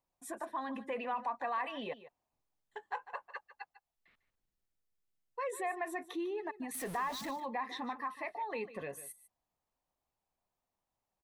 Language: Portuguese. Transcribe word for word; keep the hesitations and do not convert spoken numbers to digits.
Você está falando que teria uma papelaria? Pois é, mas aqui na minha cidade tem um lugar que chama Café com Letras.